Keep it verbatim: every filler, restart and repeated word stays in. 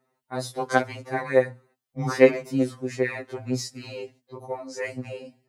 از تو قوی تره، اون خیلی تیز هوشه، تو نیستی، تو کند ذهنی.